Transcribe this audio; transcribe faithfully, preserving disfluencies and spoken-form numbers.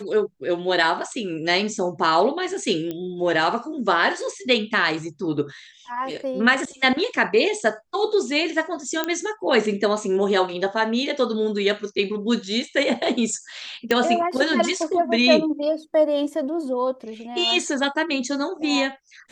eu, eu morava assim, né, em São Paulo, mas assim, morava com vários ocidentais e tudo. Ah, sim. Mas assim, na minha cabeça, todos eles aconteciam a mesma coisa. Então, assim, morria alguém da família, todo mundo ia para o templo budista e era isso. Então, Eu assim, acho quando que eu era porque você descobri não via a experiência dos outros, né? Eu acho isso, exatamente, eu não que é. via.